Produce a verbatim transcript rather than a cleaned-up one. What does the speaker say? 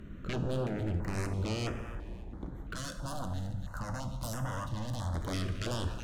ก็ไม่รู้เหมือนกันก็ก็ก็เขาก็เขาบอกว่าเขาไม่ด่าตัวเองก็